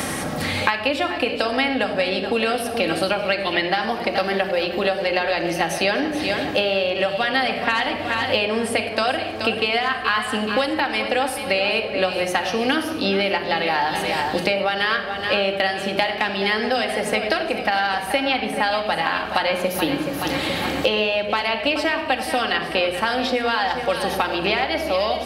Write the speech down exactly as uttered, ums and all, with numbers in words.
Aquellos que tomen los vehículos, que nosotros recomendamos que tomen los vehículos de la organización, eh, los van a dejar en un sector que queda a cincuenta metros de los desayunos y de las largadas. Ustedes van a eh, transitar caminando ese sector que está señalizado para, para ese fin. Eh, para aquellas personas que son llevadas por sus familiares o